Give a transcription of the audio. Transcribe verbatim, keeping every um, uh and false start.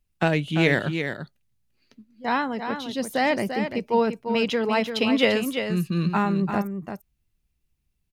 a year. A year. Yeah, like yeah, what you like just what said. You just I, think said. People I think people with major, major life changes, life changes mm-hmm. um, that's, um, that's